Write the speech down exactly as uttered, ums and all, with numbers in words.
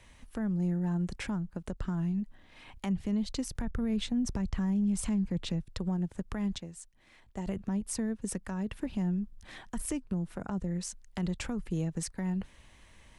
firmly around the trunk of the pine, and finished his preparations by tying his handkerchief to one of the branches, that it might serve as a guide for him, a signal for others, and a trophy of his grandfather.